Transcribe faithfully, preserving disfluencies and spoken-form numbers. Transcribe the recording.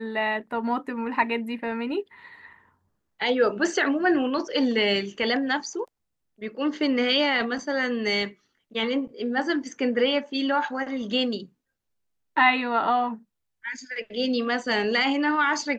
الطماطم والحاجات دي، فاهماني؟ ايوه، بصي عموما ونطق ال- الكلام نفسه بيكون في النهايه مثلا، يعني مثلا في اسكندريه في اللي هو حوار الجنيه، ايوه اه. عشرة جنيه مثلا، لا هنا هو عشرة